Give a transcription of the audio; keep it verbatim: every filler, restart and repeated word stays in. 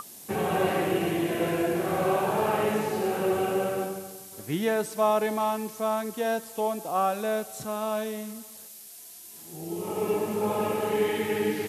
Wie es war im Anfang, jetzt und alle Zeit.